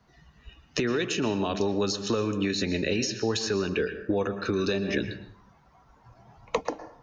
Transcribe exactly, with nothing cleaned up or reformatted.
The original model was flown using an Ace four-cylinder, water-cooled engine.